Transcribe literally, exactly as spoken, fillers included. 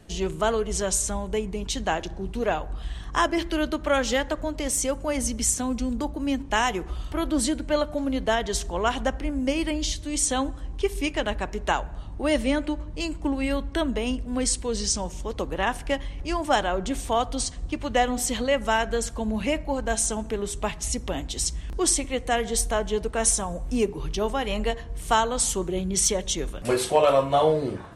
de valorização da identidade cultural. A abertura do projeto aconteceu com a exibição de um documentário produzido pela comunidade escolar da primeira instituição que fica na capital. O evento incluiu também uma exposição fotográfica e um varal de fotos que puderam ser levadas como recordação pelos participantes. O secretário de Estado de Educação, Igor de Alvarenga, fala sobre a iniciativa. Uma escola ela não